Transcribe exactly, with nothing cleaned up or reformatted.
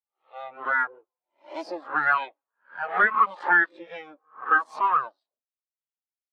And, um, this is real. And we're going to talk to you ourselves.